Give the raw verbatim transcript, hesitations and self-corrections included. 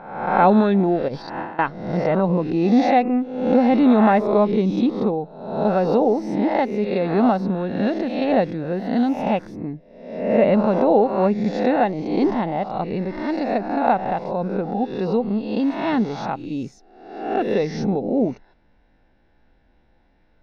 afmålen nu recht. Ja, und dennoch nur gegenchecken, so hätte ich meist gar kein TikTok. Aber so sieht sich ja jemals mal nöte Fehlerdübels in uns Texten. Für ein Produkt, wo ich mich stören ins Internet auf eine bekannte Verkörperplattform für berufte Suppen in Fernsehschab wies. Das ist schon gut.